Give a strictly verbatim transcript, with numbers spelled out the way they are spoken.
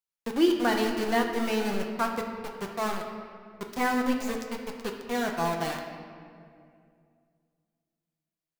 The wheat money did not remain in the pockets of the farmers. The towns existed to take care of all that.